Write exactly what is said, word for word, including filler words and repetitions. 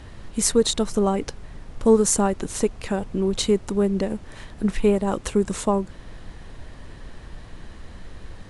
He switched off the light, pulled aside the thick curtain which hid the window, and peered out through the fog.